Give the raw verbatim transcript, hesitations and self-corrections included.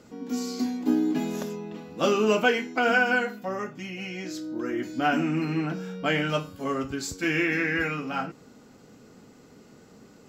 The love I bear for these brave men, my love for this dear land.